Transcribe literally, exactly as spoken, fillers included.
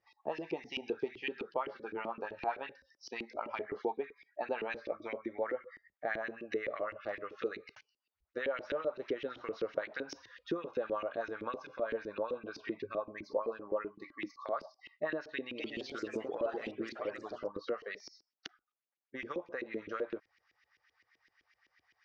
As you can see in the picture, the parts of the ground that haven't sinked are hydrophobic and the rest absorb the water and they are hydrophilic. There are several applications for surfactants. Two of them are as emulsifiers in oil industry to help mix oil and water to decrease costs, and as cleaning agents to remove oil and grease particles from the surface. We hope that you enjoyed the